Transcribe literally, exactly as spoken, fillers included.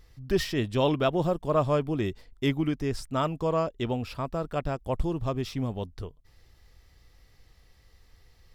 উদ্দেশ্যে জল ব্যবহার করা হয় বলে এগুলিতে স্নান করা এবং সাঁতার কাটা কঠোরভাবে সীমাবদ্ধ।